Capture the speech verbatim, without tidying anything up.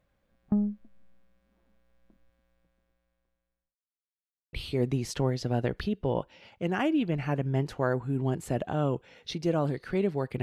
Hear these stories of other people. And I'd even had a mentor who once said, oh, she did all her creative work in